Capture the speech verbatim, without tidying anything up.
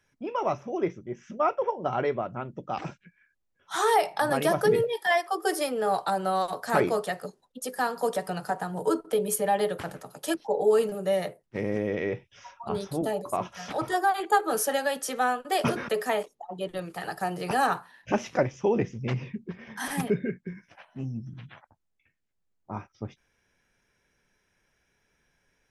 今はそうですね、スマートフォンがあればなんとかはい、あのなります逆にね、ね。外国人の、あの観はい。光客、一観光客の方も打って見せられる方とか結構多いので、えー、ここあ、に行きそたういですみか。たいな。お互い多分それが一番で、打って返してあげるみたいな感じが、確かにそうですね。はい、うん、あ、そし